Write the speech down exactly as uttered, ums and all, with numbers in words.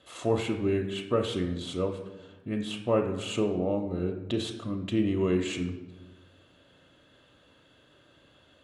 forcibly expressing itself in spite of so long a discontinuation.